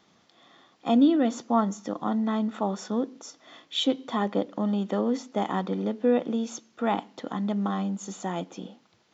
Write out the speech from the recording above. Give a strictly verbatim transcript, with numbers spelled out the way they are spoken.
any response to online falsehoods should target only those that are deliberately spread to undermine society